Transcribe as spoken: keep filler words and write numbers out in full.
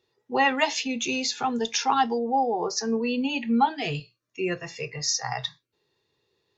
We're refugees from the tribal wars and we need money, the other figure said.